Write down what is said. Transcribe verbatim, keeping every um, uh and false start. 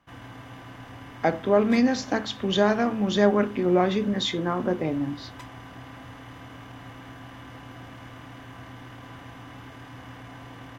Actualment està exposada al Museu Arqueològic Nacional d'Atenes.